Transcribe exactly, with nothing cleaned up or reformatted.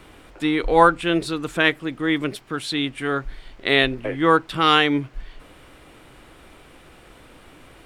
the origins of the faculty grievance procedure and your time